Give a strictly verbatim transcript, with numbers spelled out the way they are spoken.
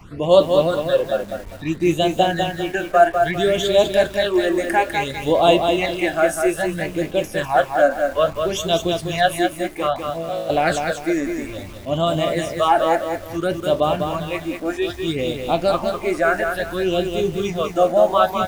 बहुत बहुत प्रीति जनता ने ट्विटर पर वीडियो शेयर करते हुए लिखा कि वो आईपीएल के हर सीजन में क्रिकेट से हटकर और कुछ न कुछ नया सीखने का तलाश करती रहती है। उन्होंने इस बार एक खूबसूरत जबान बोलने की कोशिश की है। अगर उनकी जानिब से कोई गलती हुई हो तो वो माफी